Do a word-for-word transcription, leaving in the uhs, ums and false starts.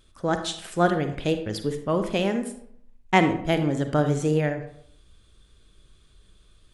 clutched fluttering papers with both hands, and the pen was above his ear.